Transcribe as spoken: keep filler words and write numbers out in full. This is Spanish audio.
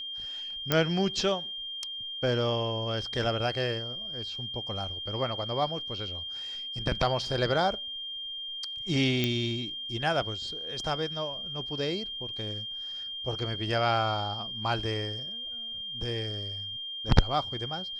No es mucho, pero es que la verdad que es un poco largo. Pero bueno, cuando vamos, pues eso, intentamos celebrar y, y nada, pues esta vez no, no pude ir porque, porque me pillaba mal de, de, de trabajo y demás.